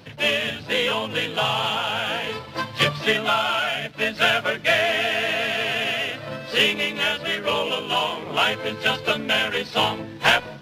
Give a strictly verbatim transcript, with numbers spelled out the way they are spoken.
Is the only life, gypsy life is ever gay. Singing as we roll along, life is just a merry song. Happy